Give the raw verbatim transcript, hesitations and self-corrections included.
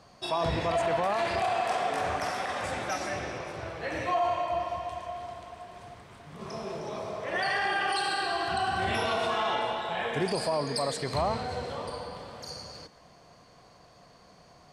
Fala do Barasquevar. Triplo foul do Barasquevar.